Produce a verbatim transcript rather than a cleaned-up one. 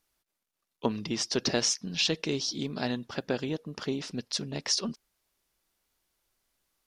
Um dies zu testen, schicke ich ihm einen präparierten Brief mit zunächst